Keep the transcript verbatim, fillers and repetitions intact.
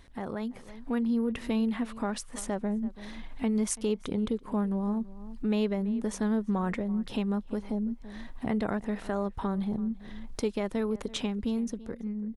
At length, when he would fain have crossed the Severn, and escaped into Cornwall, Mabon, the son of Modron, came up with him, and Arthur fell upon him, together with the champions of Britain,